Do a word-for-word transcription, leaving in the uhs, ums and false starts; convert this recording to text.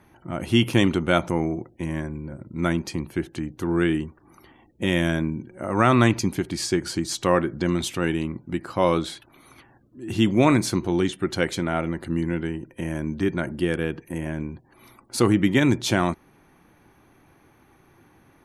Uh, he came to Bethel in nineteen fifty-three, and around nineteen fifty-six he started demonstrating because he wanted some police protection out in the community and did not get it, and so he began to challenge